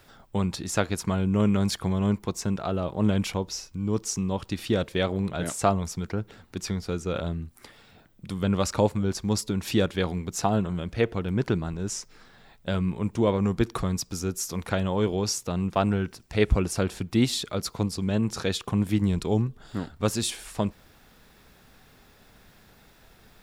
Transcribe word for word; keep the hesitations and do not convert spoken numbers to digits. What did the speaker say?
Und ich sage jetzt mal, neunundneunzig Komma neun Prozent aller Online-Shops nutzen noch die Fiat-Währung als ja. Zahlungsmittel, beziehungsweise ähm, du, wenn du was kaufen willst, musst du in Fiat-Währung bezahlen. Und wenn PayPal der Mittelmann ist ähm, und du aber nur Bitcoins besitzt und keine Euros, dann wandelt PayPal es halt für dich als Konsument recht convenient um, ja. was ich von